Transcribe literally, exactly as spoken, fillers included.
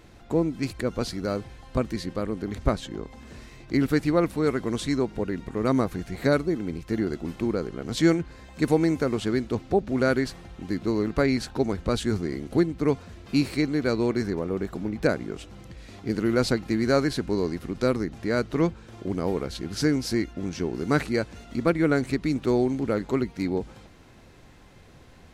con discapacidad participaron del espacio. El festival fue reconocido por el programa Festejar del Ministerio de Cultura de la Nación, que fomenta los eventos populares de todo el país como espacios de encuentro y generadores de valores comunitarios. Entre las actividades se pudo disfrutar del teatro, una obra circense, un show de magia y Mario Lange pintó un mural colectivo